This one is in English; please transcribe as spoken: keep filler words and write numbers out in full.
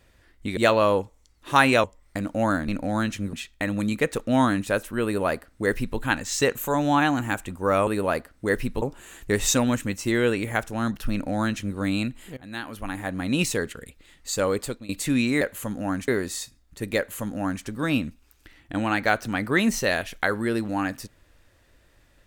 You got yellow, high yellow, and orange. Orange and and when you get to orange, that's really like where people kind of sit for a while and have to grow. Really like where people, there's so much material that you have to learn between orange and green. Yeah. And that was when I had my knee surgery. So it took me two years from orange years to get from orange to green. And when I got to my green sash, I really wanted to